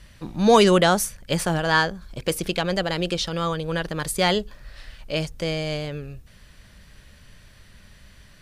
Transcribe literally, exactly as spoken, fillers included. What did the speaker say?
muy duros, eso es verdad, específicamente para mí que yo no hago ningún arte marcial. Este,